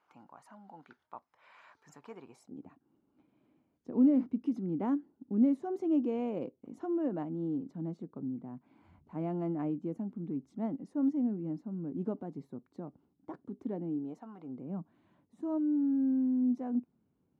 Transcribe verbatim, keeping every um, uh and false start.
템과 성공 비법 분석해드리겠습니다. 자, 오늘 빅퀴즈입니다. 오늘 수험생에게 선물 많이 전하실 겁니다. 다양한 아이디어 상품도 있지만 수험생을 위한 선물, 이거 빠질 수 없죠. 딱 붙으라는 의미의 선물인데요. 수험장